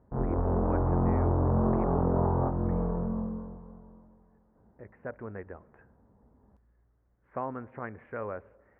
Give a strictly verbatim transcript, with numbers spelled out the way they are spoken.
people what to do, people won't love me. Except when they don't. Solomon's trying to show us